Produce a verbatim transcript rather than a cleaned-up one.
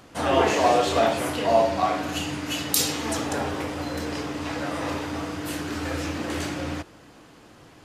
然后刷的出来哦，好。